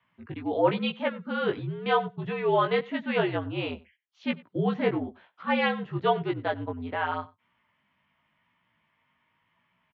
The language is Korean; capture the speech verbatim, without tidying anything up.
그리고 어린이 캠프 인명 구조 요원의 최소 연령이 십오 세로 하향 조정된다는 겁니다.